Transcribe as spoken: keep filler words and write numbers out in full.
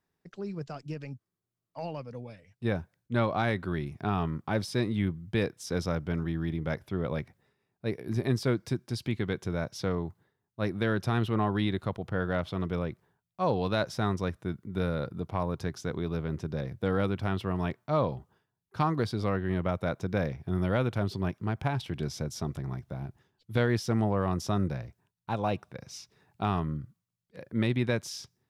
without giving all of it away. Yeah, no, I agree. Um, I've sent you bits as I've been rereading back through it. Like, like, and so to, to speak a bit to that. So like, there are times when I'll read a couple paragraphs and I'll be like, oh, well, that sounds like the, the, the politics that we live in today. There are other times where I'm like, oh, Congress is arguing about that today. And then there are other times I'm like, my pastor just said something like that. Very similar on Sunday. I like this. Um, maybe that's,